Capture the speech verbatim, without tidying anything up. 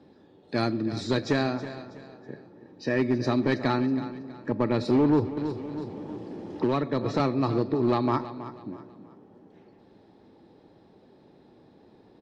Dan tentu saja saya ingin sampaikan kepada seluruh keluarga besar Nahdlatul Ulama,